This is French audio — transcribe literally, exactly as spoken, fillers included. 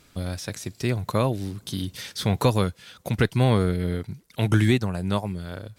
à s'accepter encore ou qui sont encore euh, complètement euh, englués dans la norme euh,